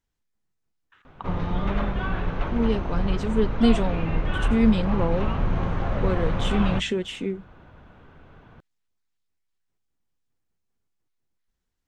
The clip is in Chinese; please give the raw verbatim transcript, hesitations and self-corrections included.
哦，物业管理就是那种居民楼或者居民社区。